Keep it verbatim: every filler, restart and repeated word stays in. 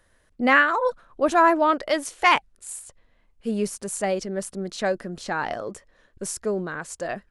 Now, what I want is facts, he used to say to Mister Machocomchild, the schoolmaster.